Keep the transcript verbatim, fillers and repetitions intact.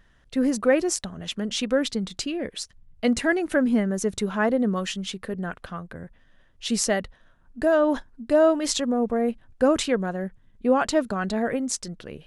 To his great astonishment, she burst into tears, and turning from him as if to hide an emotion she could not conquer, she said, "Go, go, Mister Mowbray, go to your mother. You ought to have gone to her instantly.